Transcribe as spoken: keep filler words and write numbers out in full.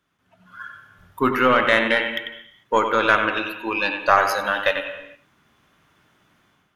Kudrow attended Portola Middle School in Tarzana, California.